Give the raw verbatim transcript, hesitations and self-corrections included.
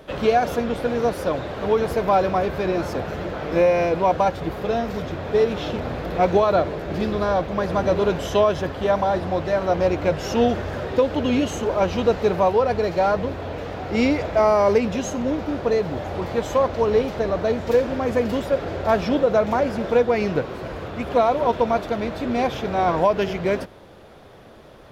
que é essa industrialização. Então hoje a Cevale é uma referência é, no abate de frango, de peixe, agora vindo na, com uma esmagadora de soja, que é a mais moderna da América do Sul. Então tudo isso ajuda a ter valor agregado e, além disso, muito emprego, porque só a colheita ela dá emprego, mas a indústria ajuda a dar mais emprego ainda. E, claro, automaticamente mexe na roda gigante.